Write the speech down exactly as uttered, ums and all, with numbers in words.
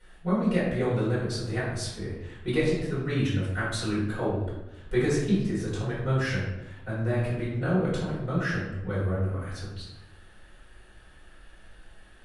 When we get beyond the limits of the atmosphere, we get into the region of absolute cold, because heat is atomic motion, and there can be no atomic motion where there are no atoms.